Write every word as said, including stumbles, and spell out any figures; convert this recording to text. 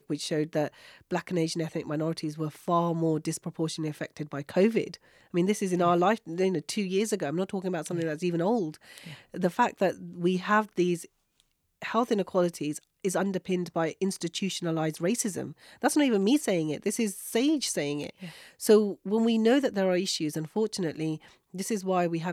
which showed that Black and Asian ethnic minorities were far more disproportionately affected by COVID. I mean, this is in our life, you know, two years ago. I'm not talking about something that's even old. Yeah. The fact that we have these health inequalities is underpinned by institutionalized racism. That's not even me saying it. This is SAGE saying it. Yeah. So when we know that there are issues, unfortunately, this is why we have